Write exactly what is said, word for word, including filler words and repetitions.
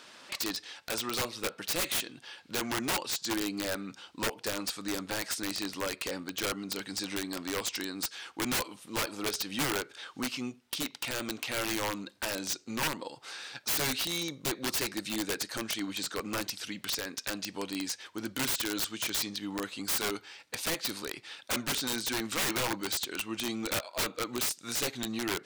as a result of that protection, then we're not doing um, lockdowns for the unvaccinated like um, the Germans are considering and the Austrians. We're not like the rest of Europe. We can keep calm and carry on as normal. So he will take the view that a country which has got ninety-three percent antibodies with the boosters which are seen to be working so effectively, and Britain is doing very well with boosters. We're doing uh, uh, we're the second in Europe